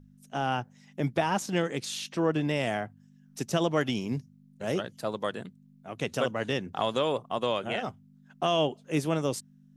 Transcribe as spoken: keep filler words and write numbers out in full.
uh, ambassador extraordinaire to Telebardine, right? Right, Telebardine. Okay, Telebardine. Although, although again, oh. oh, he's one of those